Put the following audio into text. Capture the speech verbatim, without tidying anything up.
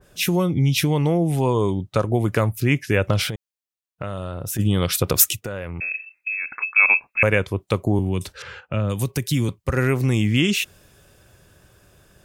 Ничего, ничего нового, торговый конфликт и отношения э, Соединенных Штатов с Китаем говорят вот такую вот, э, вот такие вот прорывные вещи.